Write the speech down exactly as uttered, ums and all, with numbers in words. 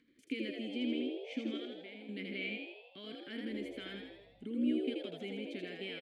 اس کے نتیجے میں شمال بین النہرین اور ارمنستان رومیوں کے قبضے میں چلا گیا۔